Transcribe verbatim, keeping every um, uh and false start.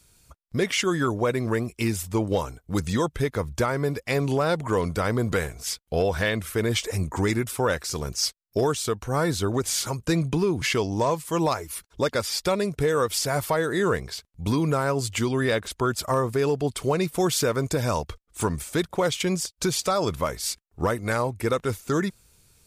Make sure your wedding ring is the one with your pick of diamond and lab-grown diamond bands, all hand-finished and graded for excellence. Or surprise her with something blue she'll love for life, like a stunning pair of sapphire earrings. Blue Nile's jewelry experts are available twenty-four seven to help, from fit questions to style advice. Right now, get up to thirty